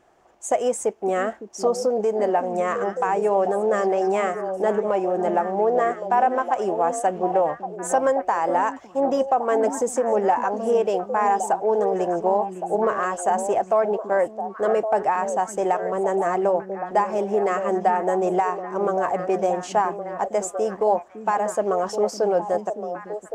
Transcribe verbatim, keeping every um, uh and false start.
Sa isip niya, susundin na lang niya ang payo ng nanay niya na lumayo na lang muna para makaiwas sa gulo. Samantala, hindi pa man nagsisimula ang hearing para sa unang linggo, umaasa si Attorney Kurt na may pag-asa silang mananalo dahil hinahanda na nila ang mga ebidensya at testigo para sa mga susunod na